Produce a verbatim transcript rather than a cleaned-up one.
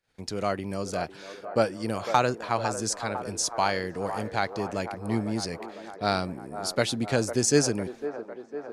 to it already knows that. But you know, how does how has this kind of inspired or impacted like new music, um, especially because this is a new